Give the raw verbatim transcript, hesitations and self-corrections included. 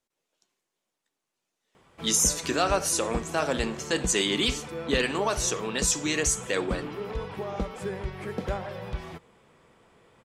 Yessefk daɣ ad sɛun taɣlent tazzayrit yernu ad sɛun aswir asdawan.